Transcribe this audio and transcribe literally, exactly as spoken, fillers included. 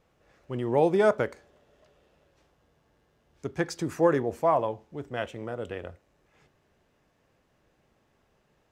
When you roll the epic, the P I X two forty will follow with matching metadata.